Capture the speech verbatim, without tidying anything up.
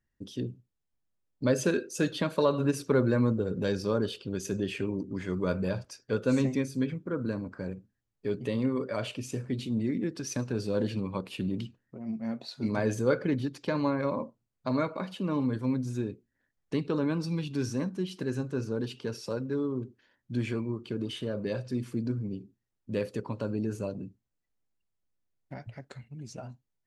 Que... Mas você você tinha falado desse problema da- das horas que você deixou o jogo aberto. Eu também tenho Sim. esse mesmo problema, cara. Eu tenho, eu acho que cerca de mil e oitocentas horas no Rocket League, É, é absurdo. mas eu acredito que a maior, a maior parte não, mas vamos dizer, tem pelo menos umas duzentas, trezentas horas que é só do, do jogo que eu deixei aberto e fui dormir. Deve ter contabilizado. Caraca, bizarro.